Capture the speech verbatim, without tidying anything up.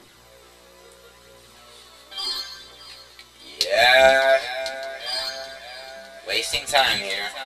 Yeah. Wasting time here.